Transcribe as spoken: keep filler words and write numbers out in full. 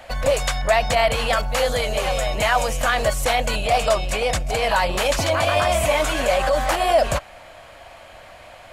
Pick, Rack Daddy, I'm feeling it. Now it's time to San Diego dip. Did I mention it? San Diego dip.